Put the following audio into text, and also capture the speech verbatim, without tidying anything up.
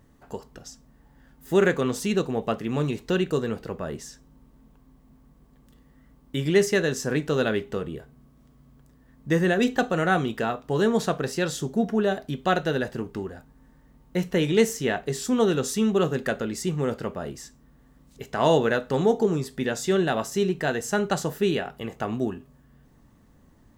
costas. Fue reconocido como Patrimonio Histórico de nuestro país. Iglesia del Cerrito de la Victoria. Desde la vista panorámica podemos apreciar su cúpula y parte de la estructura. Esta iglesia es uno de los símbolos del catolicismo en nuestro país. Esta obra tomó como inspiración la Basílica de Santa Sofía en Estambul.